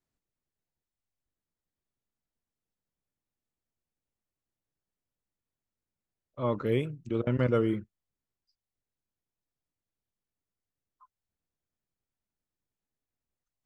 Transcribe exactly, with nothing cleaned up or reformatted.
Ok, yo también me la vi.